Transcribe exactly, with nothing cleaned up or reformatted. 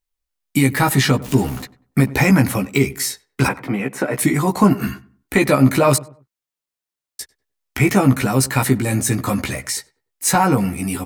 Ihr Coffeeshop boomt. Mit Payment von X bleibt mehr Zeit für Ihre Kunden. Peter und Klaus... Peter und Klaus Kaffeeblends sind komplex. Zahlungen in Ihre